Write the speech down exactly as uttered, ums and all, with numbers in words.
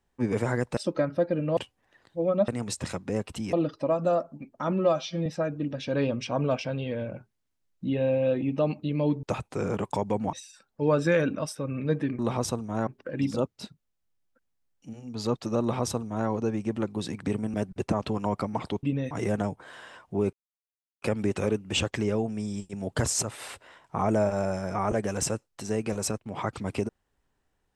بيبقى في حاجات نفسه كان فاكر ان هو هو نفسه تانية مستخبية كتير. الاختراع ده عامله عشان يساعد بيه البشرية، مش عامله عشان ي... ي... يضم... يموت. تحت رقابة معينة. هو زعل اصلا، ندم اللي حصل معاه تقريبا. بالظبط. مم، بالظبط ده اللي حصل معاه، وده بيجيب لك جزء كبير من المات بتاعته، ان هو كان محطوط بينات. معينة و... وكان بيتعرض بشكل يومي مكثف على على جلسات زي جلسات محاكمة كده.